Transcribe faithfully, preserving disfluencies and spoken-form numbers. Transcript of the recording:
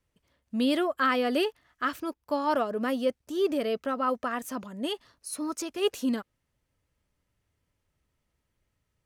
मेरो आयले आफ्नो करहरूमा यति धेरै प्रभाव पार्छ भन्ने सोचेकै थिइनँ।